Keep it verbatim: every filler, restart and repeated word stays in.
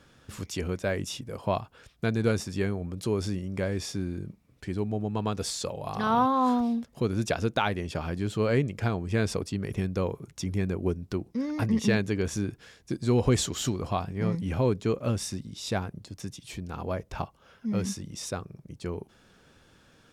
结合在一起的话，那那段时间我们做的事情应该是比如说摸摸妈妈的手啊、哦、或者是假设大一点小孩就说哎，你看我们现在手机每天都有今天的温度、嗯、啊，你现在这个是如果会数数的话，你以后就二十以下你就自己去拿外套、嗯、二十以上你就